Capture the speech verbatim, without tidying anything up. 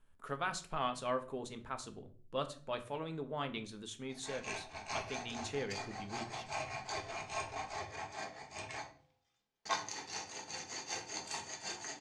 Crevassed parts are of course impassable, but by following the windings of the smooth surface, I think the interior could be reached.